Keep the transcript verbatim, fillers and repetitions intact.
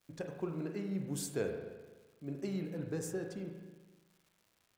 تأكل من أي بستان، من أي الألبسات